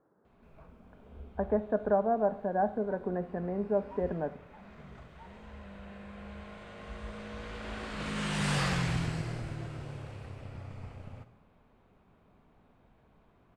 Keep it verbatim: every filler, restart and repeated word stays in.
Aquesta prova versarà sobre coneixements dels termes.